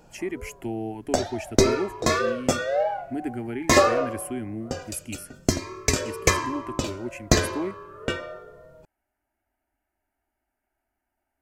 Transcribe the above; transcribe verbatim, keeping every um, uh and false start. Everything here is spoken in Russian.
череп, что тоже хочет татуировку, и мы договорились, что я нарисую ему эскиз. Эскиз был такой, очень простой.